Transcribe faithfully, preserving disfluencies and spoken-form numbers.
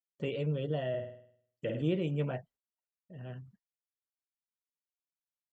Thì em nghĩ là trộm vía đi, nhưng mà à